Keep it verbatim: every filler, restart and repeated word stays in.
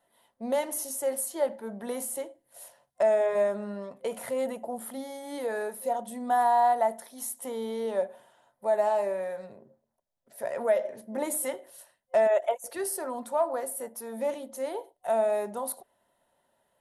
même si celle-ci, elle peut blesser euh, et créer des conflits, euh, faire du mal, attrister, euh, voilà, euh, fa- ouais, blesser. Euh, est-ce que selon toi, ouais, cette vérité, euh, dans ce